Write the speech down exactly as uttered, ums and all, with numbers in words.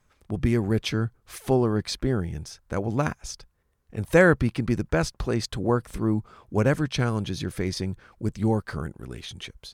will be a richer, fuller experience that will last. And therapy can be the best place to work through whatever challenges you're facing with your current relationships.